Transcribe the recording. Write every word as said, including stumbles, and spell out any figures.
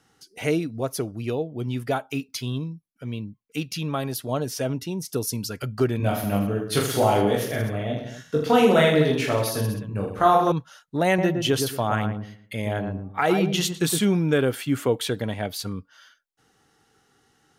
hey, what's a wheel when you've got eighteen? I mean, eighteen minus one is seventeen, still seems like a good enough number to fly with and land. The plane landed in Charleston, no problem, landed just fine. And I just assume that a few folks are going to have some